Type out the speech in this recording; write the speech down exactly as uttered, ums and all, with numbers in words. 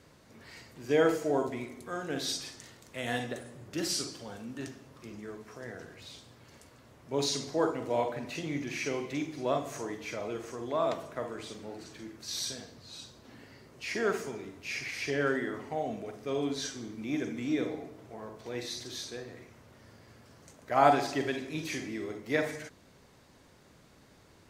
Therefore, be earnest and disciplined in your prayers. Most important of all, continue to show deep love for each other, for love covers a multitude of sins. Cheerfully share your home with those who need a meal or a place to stay. God has given each of you a gift